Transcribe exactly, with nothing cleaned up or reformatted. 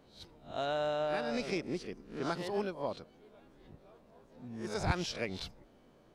Äh, nein, nein, nicht reden, nicht reden. Wir machen es ohne Worte. Ist es anstrengend?